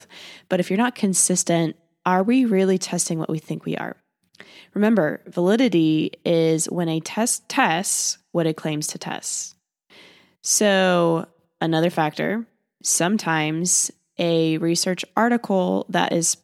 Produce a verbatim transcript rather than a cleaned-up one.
But if you're not consistent, are we really testing what we think we are? Remember, validity is when a test tests what it claims to test. So another factor, sometimes a research article that is